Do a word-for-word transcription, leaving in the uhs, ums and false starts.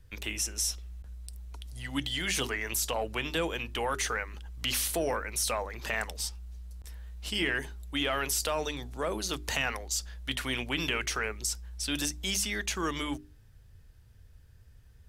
pieces. You would usually install window and door trim before installing panels. Here, we are installing rows of panels between window trims, so it is easier to remove